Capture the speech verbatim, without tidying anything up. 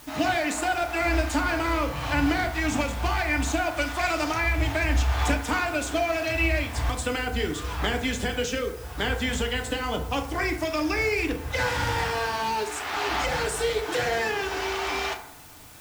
Play set up during the timeout, and Matthews was by himself in front of the Miami bench to tie the score at eighty-eight. It's to Matthews. Matthews ten to shoot. Matthews against Allen. A three for the lead. Yes! Yes, he did!